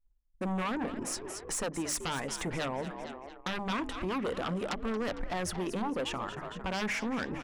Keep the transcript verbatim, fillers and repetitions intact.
"The Normans," said these spies to Harold, "are not bearded on the upper lip as we English are, but are shorn.